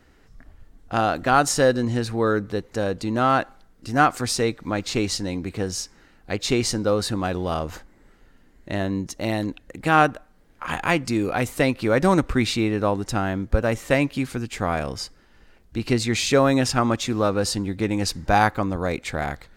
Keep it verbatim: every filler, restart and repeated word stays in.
Uh, God said in his word that uh, do not do not forsake my chastening, because I chasten those whom I love. And and God, I, I do. I thank you. I don't appreciate it all the time, but I thank you for the trials, because you're showing us how much you love us and you're getting us back on the right track.